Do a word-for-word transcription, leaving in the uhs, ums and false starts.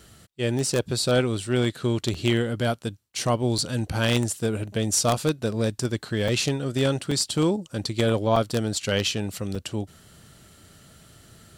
Yeah, in this episode, it was really cool to hear about the troubles and pains that had been suffered that led to the creation of the Untwist tool, and to get a live demonstration from the tool.